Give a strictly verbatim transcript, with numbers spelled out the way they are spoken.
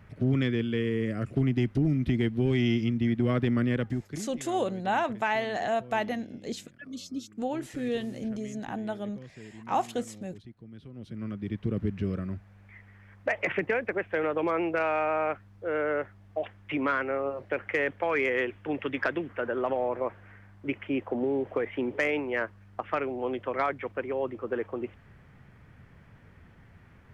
alcuni dei punti che voi individuate in maniera più critica zu tun, ne? Weil äh, bei den, ich würde mich nicht wohlfühlen in diesen anderen Auftrittsmöglichkeiten. Se non addirittura peggiorano. Beh, effettivamente questa è una domanda eh, ottima, no? Perché poi è il punto di caduta del lavoro di chi comunque si impegna a fare un monitoraggio periodico delle condizioni.